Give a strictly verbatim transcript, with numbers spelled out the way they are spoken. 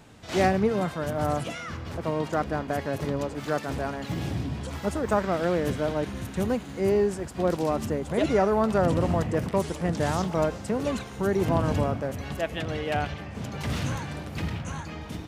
Yeah, and immediately went for uh, like a little drop down back air, I think it was, a drop down down air. That's what we talked about earlier, is that like Toon Link is exploitable out stage. Maybe yep. the other ones are a little more difficult to pin down, but Toon Link's pretty vulnerable out there. Definitely, yeah.